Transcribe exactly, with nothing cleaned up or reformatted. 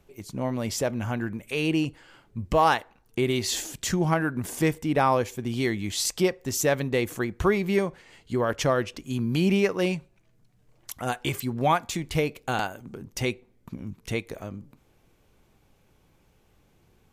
It's normally seven hundred eighty dollars, but it is two hundred fifty dollars for the year. You skip the seven-day free preview. You are charged immediately. Uh, if you want to take uh, take take um,